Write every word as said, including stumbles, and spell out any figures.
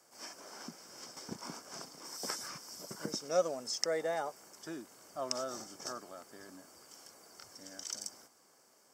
There's another one straight out. Two. Oh no, that one's a turtle out there, isn't it? Yeah, I think.